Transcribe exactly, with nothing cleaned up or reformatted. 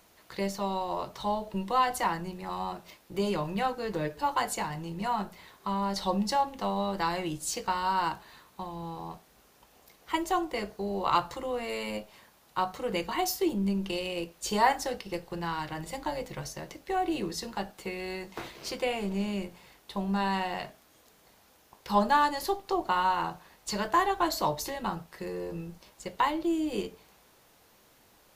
그래서 더 공부하지 않으면, 내 영역을 넓혀가지 않으면 아, 점점 더 나의 위치가 어, 한정되고 앞으로의 앞으로 내가 할 수 있는 게 제한적이겠구나 라는 생각이 들었어요. 특별히 요즘 같은 시대에는 정말 변화하는 속도가 제가 따라갈 수 없을 만큼 이제 빨리